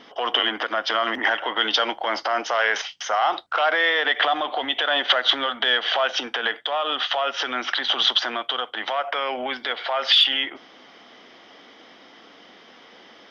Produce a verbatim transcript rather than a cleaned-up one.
Portul Internațional Mihail Cogălnicianu Constanța S A, care reclamă comiterea infracțiunilor de fals intelectual, fals în înscrisuri sub semnătură privată, uz de fals și